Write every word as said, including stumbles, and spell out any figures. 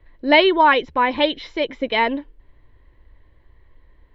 Lay white by H six again.